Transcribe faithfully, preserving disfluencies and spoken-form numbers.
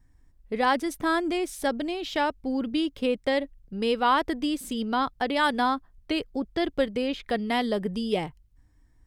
राजस्थान दे सभनें शा पूरबी खेतर मेवात दी सीमा हरियाणा ते उत्तर प्रदेश कन्नै लगदी ऐ।